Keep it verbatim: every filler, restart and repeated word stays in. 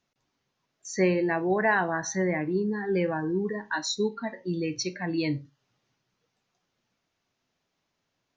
Se elabora a base de harina, levadura, azúcar y leche caliente.